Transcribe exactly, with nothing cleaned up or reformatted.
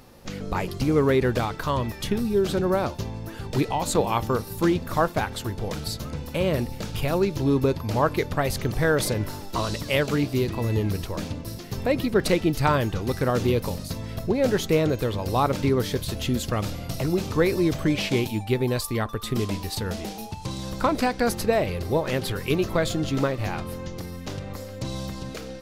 by Dealer Rater dot com two years in a row. We also offer free Carfax reports and Kelley Blue Book market price comparison on every vehicle in inventory. Thank you for taking time to look at our vehicles. We understand that there's a lot of dealerships to choose from, and we greatly appreciate you giving us the opportunity to serve you. Contact us today and we'll answer any questions you might have.